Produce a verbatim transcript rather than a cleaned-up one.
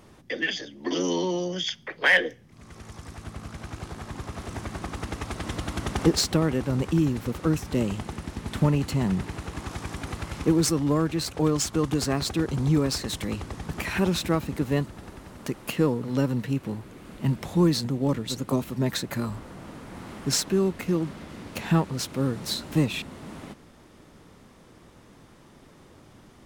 And this is Blues Planet. It started on the eve of Earth Day, twenty ten. It was the largest oil spill disaster in U S history, a catastrophic event that killed eleven people and poisoned the waters of the Gulf of Mexico. The spill killed countless birds, fish.